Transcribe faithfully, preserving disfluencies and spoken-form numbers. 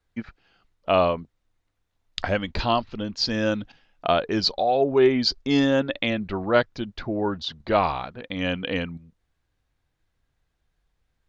um, having confidence in, uh, is always in and directed towards God. And, and